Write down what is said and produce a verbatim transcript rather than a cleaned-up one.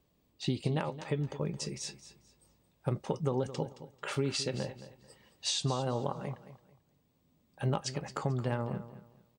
So you can now pinpoint it and put the little crease in it, smile line, and that's going to come down